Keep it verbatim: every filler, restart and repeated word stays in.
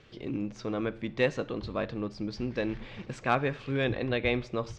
in so einer Map wie Desert und so weiter nutzen müssen, denn es gab ja früher in Ender Games noch